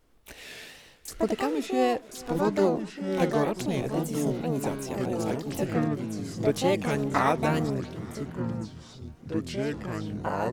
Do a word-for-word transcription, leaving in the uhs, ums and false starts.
Spotykamy się z powodu tegorocznej edycji Synchronizacja. To jest taki cykl dociekań, badań, dociekań,